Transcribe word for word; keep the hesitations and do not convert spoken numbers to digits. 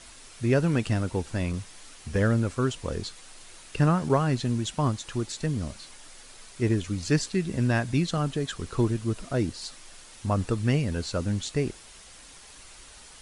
The other mechanical thing, there in the first place, cannot rise in response to its stimulus. It is resisted in that these objects were coated with ice, month of May in a southern state.